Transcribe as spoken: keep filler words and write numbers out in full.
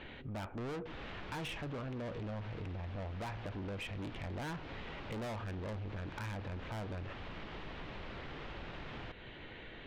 و قل اشهد ان لا اله الا الله وحده لا شریک له الها واحدا احدا فردا